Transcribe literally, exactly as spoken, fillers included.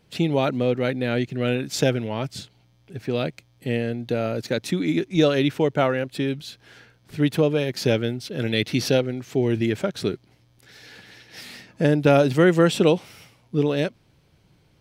fifteen watt mode right now. You can run it at seven watts if you like. And uh, it's got two E L eighty-four power amp tubes, three twelve A X sevens, and an A T seven for the effects loop. And uh, it's very versatile little amp.